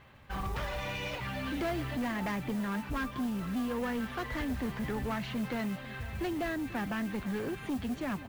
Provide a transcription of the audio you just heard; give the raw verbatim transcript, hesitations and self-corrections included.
Đây là Đài Tiếng Nói Hoa Kỳ V O A phát thanh từ thủ đô Washington. Linh Đan và Ban Việt ngữ xin kính chào